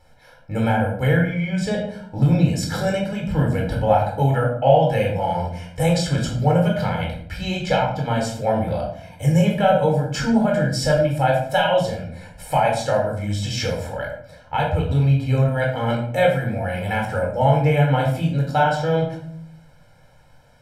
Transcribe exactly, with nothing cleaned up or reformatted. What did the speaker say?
No matter where you use it, Lumi is clinically proven to block odor all day long thanks to its one-of-a-kind pH-optimized formula, and they've got over two hundred seventy-five thousand five-star reviews to show for it. I put Lumi deodorant on every morning, and after a long day on my feet in the classroom,